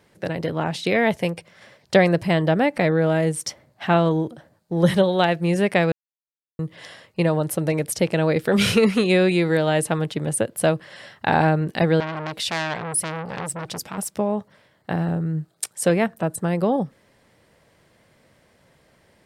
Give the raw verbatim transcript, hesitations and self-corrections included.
than I did last year. I think during the pandemic, I realized how little live music I was, you know, once something gets taken away from you, you, you realize how much you miss it. So um, I really want to make sure I'm seeing as much as possible. Um, so yeah, that's my goal.